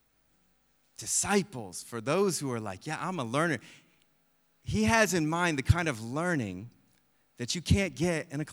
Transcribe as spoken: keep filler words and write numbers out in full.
Disciples, for those who are like, yeah, I'm a learner. He has in mind the kind of learning that you can't get in a